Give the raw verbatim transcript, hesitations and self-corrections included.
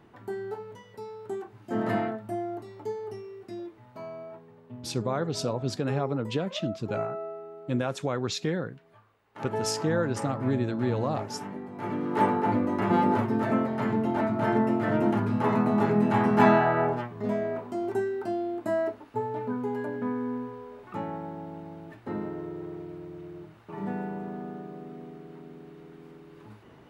Survivor self is going to have an objection to that, and that's why we're scared. But the scared is not really the real us.